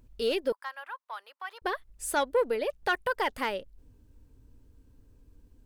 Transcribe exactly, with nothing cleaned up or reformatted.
ଏ ଦୋକାନର ପନିପରିବା ସବୁବେଳେ ତଟକା ଥାଏ ।